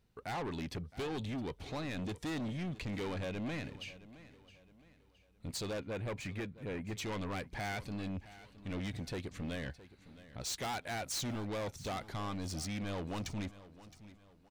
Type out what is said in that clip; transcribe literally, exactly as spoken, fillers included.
hourly to build you a plan that then you can go ahead and manage. And so that, that helps you get uh, get you on the right path, and then you know you can take it from there. Uh, Scott at Sooner Wealth dot com is his email. one twenty